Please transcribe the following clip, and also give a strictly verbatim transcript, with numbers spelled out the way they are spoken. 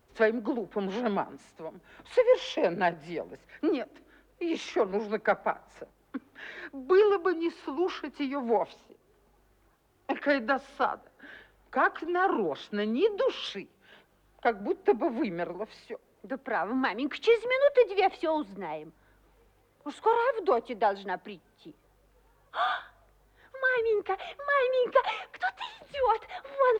Своим глупым жеманством. Совершенно оделась. Нет, еще нужно копаться. Было бы не слушать ее вовсе. Какая досада. Как нарочно, ни души. Как будто бы вымерло все. Да право, маменька, через минуты две все узнаем. Уж скоро Авдотья должна прийти. Маменька, маменька, кто-то идет. Вон,